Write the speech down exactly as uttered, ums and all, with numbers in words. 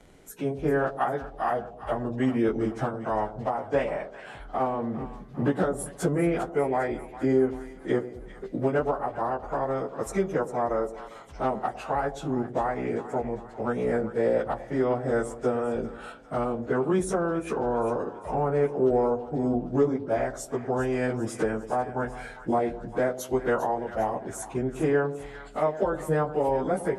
skincare, I, I, I'm immediately turned off by that. Um, because to me, I feel like if, if whenever I buy a product, a skincare product, um, I try to buy it from a brand that I feel has done um, their research or on it, or who really backs the brand, who stands by the brand. Like, that's what they're all about, is skincare. Uh, for example, let's say